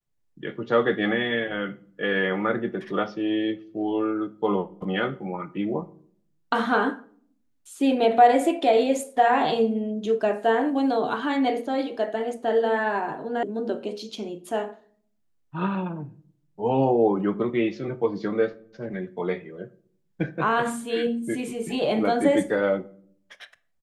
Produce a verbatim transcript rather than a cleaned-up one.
Yo he escuchado que tiene eh, una arquitectura así full colonial, como antigua. Ajá. Sí, me parece que ahí está en Yucatán. Bueno, ajá, en el estado de Yucatán está la una del mundo que es Chichen Itza. ¡Ah! Oh, yo creo que hice una exposición de esas en el colegio, ¿eh? Ah, sí, sí, sí, sí. La Entonces, típica.